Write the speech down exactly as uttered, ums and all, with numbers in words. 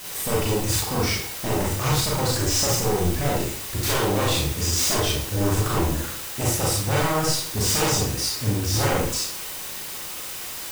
Thinking is crucial, and with obstacles consistently impending, determination is essential in overcoming them. It's thus balance, decisiveness, and resilience